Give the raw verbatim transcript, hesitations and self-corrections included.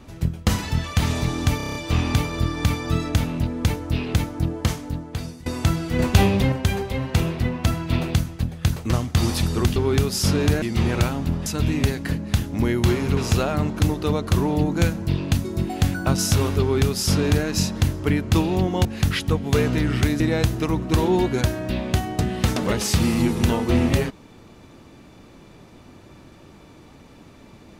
Нам путь к другому свету и мирам сады век. Мы вырвали замкнутого круга, а сотовую связь придумал, чтоб в этой жизни терять друг друга. В России в новый век